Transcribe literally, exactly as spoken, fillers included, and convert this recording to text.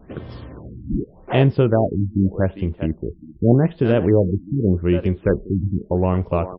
And so that is the testing feature. Well, next to that, we have the settings where you can set the alarm clock